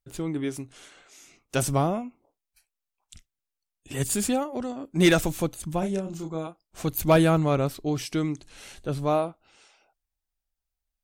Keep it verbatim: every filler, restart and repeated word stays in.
gewesen. Das war letztes Jahr, oder? Nee, das war vor zwei Jahren sogar. Vor zwei Jahren war das. Oh, stimmt. Das war